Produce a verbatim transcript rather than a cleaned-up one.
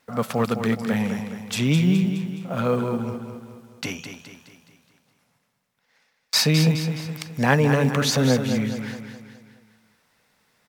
before the Big Bang. G O D. See, ninety-nine percent of you